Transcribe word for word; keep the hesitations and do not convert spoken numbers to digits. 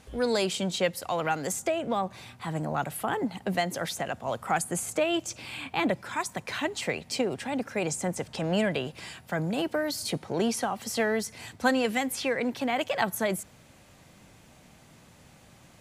relationships all around the state while having a lot of fun. Events are set up all across the state and across the country, too, trying to create a sense of community from neighbors to police officers. Plenty of events here in Connecticut outside